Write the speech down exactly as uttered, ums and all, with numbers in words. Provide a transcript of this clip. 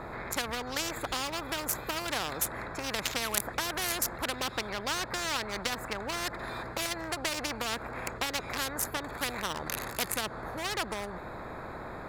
to release all of those photos to either share with others, put them up in your locker, on your desk at work, in the baby book, and it comes from Print Home. It's a portable